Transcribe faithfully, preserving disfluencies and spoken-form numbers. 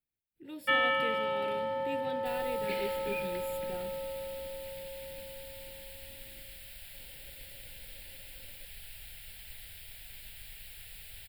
Lo so tesoro, devo andare dall'estetista.